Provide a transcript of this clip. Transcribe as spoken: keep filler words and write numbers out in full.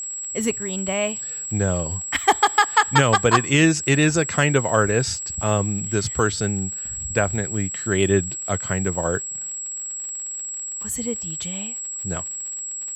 Is it Green Day? No. No, but it is it is a kind of artist. Um, this person definitely created a kind of art. Was it a D J? No.